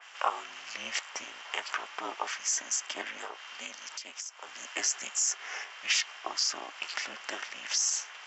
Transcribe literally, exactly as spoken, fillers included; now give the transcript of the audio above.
um, lifting and proper officers carry out daily checks on the estates, which also include the lifts.